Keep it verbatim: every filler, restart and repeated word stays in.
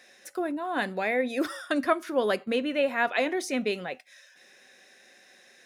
what's going on? Why are you uncomfortable? Like maybe they have, I understand being like